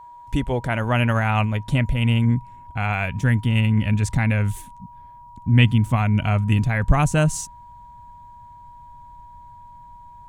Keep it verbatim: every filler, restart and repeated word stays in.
people kind of running around like campaigning, uh, drinking, and just kind of making fun of the entire process.